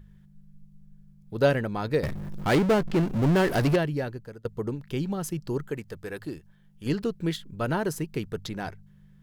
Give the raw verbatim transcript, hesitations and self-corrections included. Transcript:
உதாரணமாக, ஐபாக்கின் முன்னாள் அதிகாரியாக கருதப்படும் கெய்மாஸை தோற்கடித்த பிறகு, இல்துத்மிஷ் பனாரஸைக் கைப்பற்றினார்.